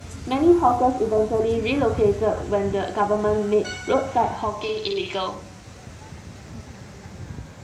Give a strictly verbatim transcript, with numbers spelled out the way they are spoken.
Many hawkers eventually relocated when the government made roadside hawking illegal.